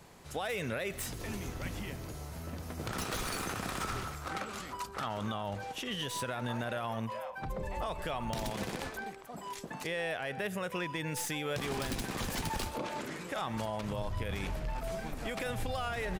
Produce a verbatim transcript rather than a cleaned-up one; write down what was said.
Flying, right? Enemy right here. Oh no, she's just running around. Oh, come on. Yeah, I definitely didn't see where you went. Come on, Valkyrie. You can fly and